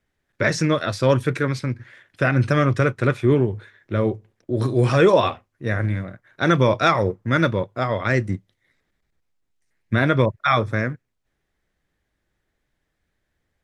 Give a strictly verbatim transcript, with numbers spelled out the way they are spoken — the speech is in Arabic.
بحس ان هو اصل هو الفكره مثلا فعلا ثمنه تلات آلاف يورو. لو وه- وهيقع يعني، انا بوقعه، ما انا بوقعه عادي، ما انا بوقعه فاهم.